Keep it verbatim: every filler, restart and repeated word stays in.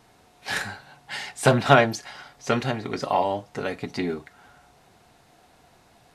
sometimes, sometimes it was all that I could do.